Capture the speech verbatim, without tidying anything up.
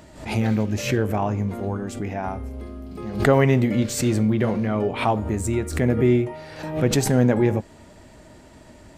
handle the sheer volume of orders we have. You know, going into each season, we don't know how busy it's going to be, but just knowing that we have a